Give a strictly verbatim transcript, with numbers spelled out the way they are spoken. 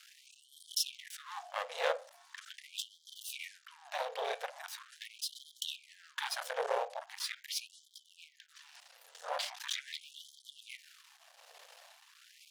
había de autodeterminación. Que se aceleró porque siempre sí. Los sucesivos.